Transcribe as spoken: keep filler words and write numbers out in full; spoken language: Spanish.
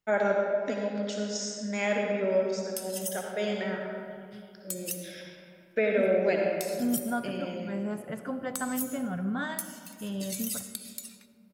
La verdad, tengo muchos nervios, tengo mucha pena, eh, pero bueno, Mm, no te preocupes, eh es es completamente normal, eh, es impor